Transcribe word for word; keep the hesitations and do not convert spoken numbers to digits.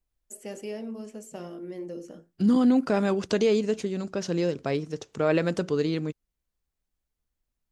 ¿Te has ido en bus hasta Mendoza? No, nunca, me gustaría ir, de hecho yo nunca he salido del país, de hecho probablemente podría ir muy...